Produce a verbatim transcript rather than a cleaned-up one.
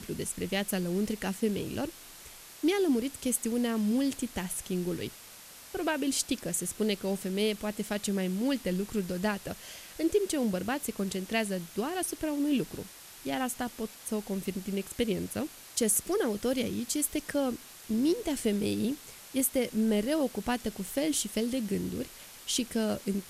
despre viața lăuntrică a femeilor, mi-a lămurit chestiunea multitasking-ului. Probabil știi că se spune că o femeie poate face mai multe lucruri deodată, în timp ce un bărbat se concentrează doar asupra unui lucru. Iar asta pot să o confirm din experiență. Ce spun autorii aici este că mintea femeii este mereu ocupată cu fel și fel de gânduri și că în